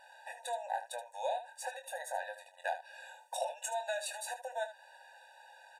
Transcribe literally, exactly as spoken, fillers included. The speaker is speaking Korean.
행정안전부와 산림청에서 알려드립니다. 건조한 날씨로 산불만